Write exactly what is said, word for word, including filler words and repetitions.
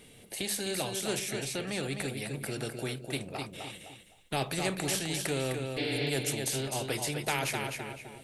其实老师的学生没有一个严格的规定啦。那今天不是一个营业组织哦，北京大学